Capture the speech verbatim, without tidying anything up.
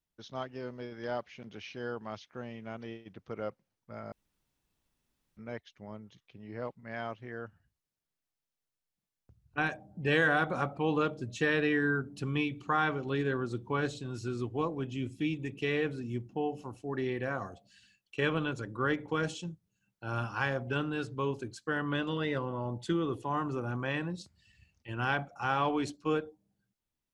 It's not giving me the option to share my screen. I need to put up uh, next one. Can you help me out here? I, Dare, I, I pulled up the chat here. To me privately, there was a question that says, what would you feed the calves that you pull for forty-eight hours? Kevin, that's a great question. Uh, I have done this both experimentally on, on two of the farms that I managed. And I, I always put